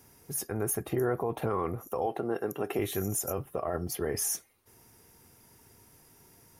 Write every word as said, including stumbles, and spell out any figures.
and the satirical tone, the ultimate implications of the arms race.